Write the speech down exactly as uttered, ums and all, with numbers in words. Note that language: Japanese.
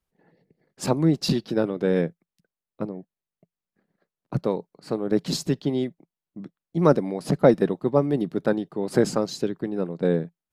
寒い地域なので、あの、あと、その歴史的にぶ今でも世界でろくばんめに豚肉を生産している国なので、